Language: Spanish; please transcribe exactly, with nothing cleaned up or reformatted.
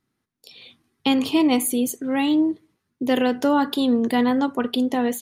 En Genesis, Reign derrotó a Kim, ganando por quinta vez.